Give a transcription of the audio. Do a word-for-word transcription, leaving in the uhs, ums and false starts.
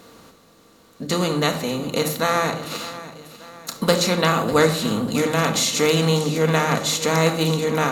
doing nothing. It's not, but you're not working, you're not straining, you're not striving, you're not